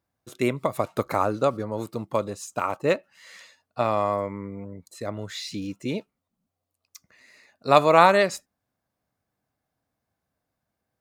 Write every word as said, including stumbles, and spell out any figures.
il tempo, ha fatto caldo, abbiamo avuto un po' d'estate, um, siamo usciti. Lavorare